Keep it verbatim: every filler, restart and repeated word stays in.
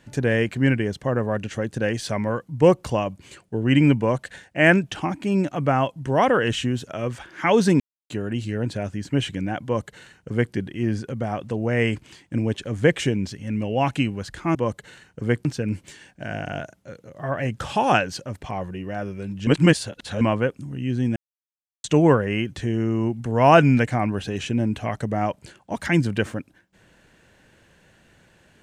Today community as part of our Detroit Today Summer Book Club. We're reading the book and talking about broader issues of housing security here in Southeast Michigan. That book, Evicted, is about the way in which evictions in Milwaukee, Wisconsin, book evictions uh, are a cause of poverty rather than just some of it. We're using that story to broaden the conversation and talk about all kinds of different